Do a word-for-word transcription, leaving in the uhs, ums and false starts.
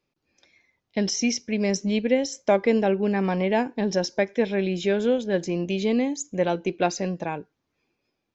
Els sis primers llibres toquen d'alguna manera els aspectes religiosos dels indígenes de l'Altiplà Central.